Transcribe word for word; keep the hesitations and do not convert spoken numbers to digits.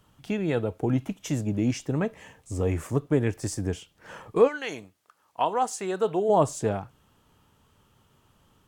fikir ya da politik çizgi değiştirmek zayıflık belirtisidir. Örneğin Avrasya ya da Doğu Asya